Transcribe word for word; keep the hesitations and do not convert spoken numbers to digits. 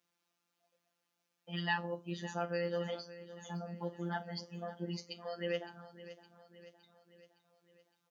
El lago y sus alrededores son un popular destino turístico de verano.